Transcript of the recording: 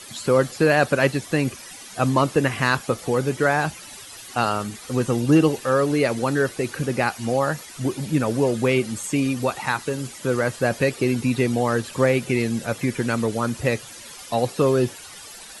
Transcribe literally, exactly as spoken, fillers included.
swords to that, but I just think a month and a half before the draft um, it was a little early. I wonder if they could have got more. W- you know, we'll wait and see what happens to the rest of that pick. Getting D J Moore is great. Getting a future number one pick also is